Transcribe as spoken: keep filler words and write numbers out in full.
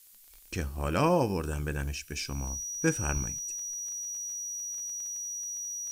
که حالا آوردم بدمش به شما. بفرمایید.